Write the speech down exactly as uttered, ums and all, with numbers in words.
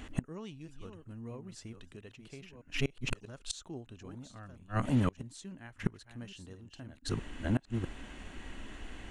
In early youthhood, Monroe received a good education. She left school to join the army, and soon after was commissioned a lieutenant.